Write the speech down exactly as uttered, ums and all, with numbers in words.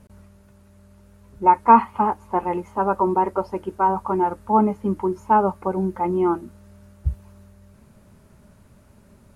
La caza se realizaba con barcos equipados con arpones impulsados por un cañón.